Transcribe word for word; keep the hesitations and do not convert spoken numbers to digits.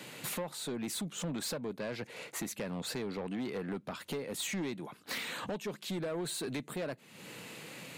force les soupçons de sabotage. C'est ce qu'a annoncé aujourd'hui le parquet suédois. En Turquie, la hausse des prix à la